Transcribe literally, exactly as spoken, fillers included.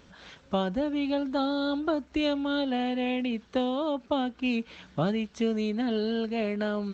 പദവികൾ ദാമ്പത്യമലരണിത്തോപ്പാക്കി പതിച്ചു നീ നൽകണം.